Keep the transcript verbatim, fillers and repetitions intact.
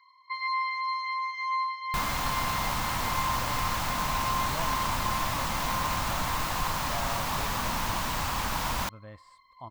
This on